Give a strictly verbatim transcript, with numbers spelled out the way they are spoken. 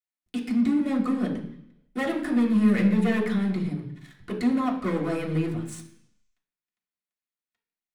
It can do no good. Let him come in here and be very kind to him, but do not go away and leave us."